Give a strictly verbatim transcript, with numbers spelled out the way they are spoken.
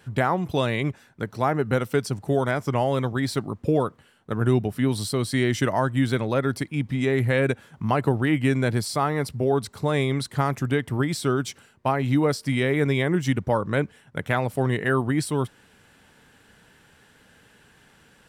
downplaying the climate benefits of corn ethanol in a recent report. The Renewable Fuels Association argues in a letter to E P A head Michael Regan that his science board's claims contradict research by U S D A and the Energy Department. The California Air Resource